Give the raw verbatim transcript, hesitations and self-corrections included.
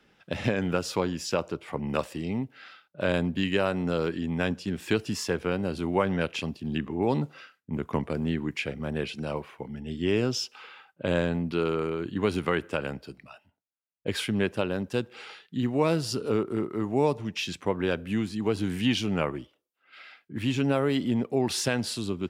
And that's why he started from nothing and began uh, in nineteen thirty-seven as a wine merchant in Libourne, in the company which I manage now for many years. And uh, he was a very talented man, extremely talented. He was, a, a, a word which is probably abused, he was a visionary. Visionary in all senses of the